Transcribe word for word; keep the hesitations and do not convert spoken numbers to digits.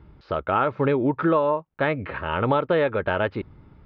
सकाळ फुडें उठलों काय घाण मारता ह्या गटाराची.